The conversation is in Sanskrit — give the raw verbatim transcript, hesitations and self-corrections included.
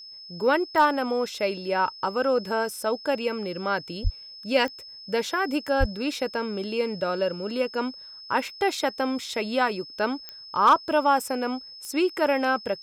ग्वन्टानमो शैल्या अवरोध सौकर्यं निर्माति, यत् दशाधिक द्विशतं मिलियन् डालर् मूल्यकं, अष्टशतं शय्यायुक्तं आप्रवासनं स्वीकरण प्रक्रियां च अनुसरति।